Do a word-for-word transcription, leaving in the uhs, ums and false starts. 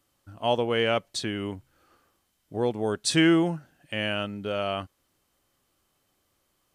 all the way up to World War Two, and uh,